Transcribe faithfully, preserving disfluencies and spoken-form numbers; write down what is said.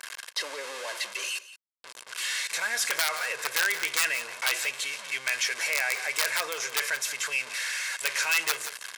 to where we want to be. Can I ask about, at the very beginning, I think you, you mentioned, hey, I, I get how those are different between the kind of